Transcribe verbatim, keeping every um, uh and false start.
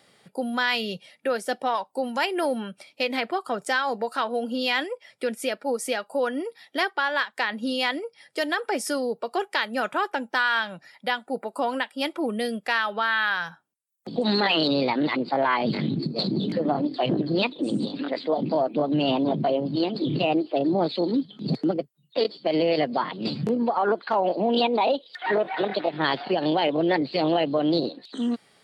กลุ่มใหม่โดยเฉพาะกลุ่มวัยหนุ่มเห็นให้พวกเขาเจ้าบ่เข้าโรงเรียนจนเสียผู้เสียคนและปาละการเรียนจนนำไปสู่ปรากฏการณ์ย่อท้อต่างๆดังผู้ปกครองนักเรียนผู้หนึ่งกล่าวว่ากลุ่มใหม่นี่แหละมันอันตรายนะคือว่ามันไปโรงเรียนนี่มันก็ตัวพ่อตัวแม่เนี่ยไปโรงเรียนอีแทนไปมั่วสุมมันก็ติดไปเลยละบาดนี่มันบ่เอารถเข้าโรงเรียนได้รถมันจะไปหาเสียงไว้บนนั้นเสียงไว้บนนี้